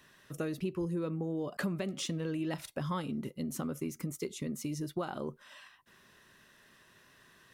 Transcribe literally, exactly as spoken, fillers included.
of those people who are more conventionally left behind in some of these constituencies as well.